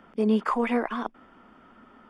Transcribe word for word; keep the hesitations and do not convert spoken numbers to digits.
Then he caught her up.